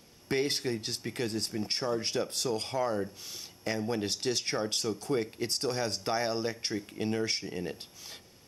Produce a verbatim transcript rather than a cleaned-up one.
basically just because it's been charged up so hard, and when it's discharged so quick, it still has dielectric inertia in it.